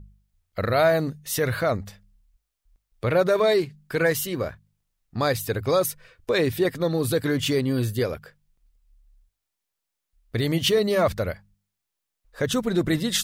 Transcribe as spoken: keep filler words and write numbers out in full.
Райан Серхант. «Продавай красиво». Мастер-класс по эффектному заключению сделок. Примечание автора. Хочу предупредить, что